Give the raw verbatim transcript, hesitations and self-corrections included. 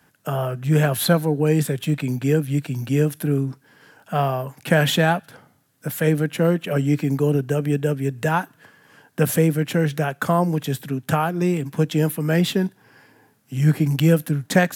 Uh, you have several ways that you can give. You can give through uh, Cash App, The Favor Church, or you can go to w w w dot the favor church dot com, which is through Tithely, and put your information. You can give through text